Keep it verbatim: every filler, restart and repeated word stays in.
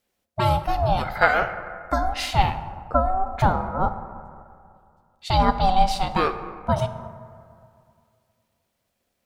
每个女孩都是公主。是由比利时的布林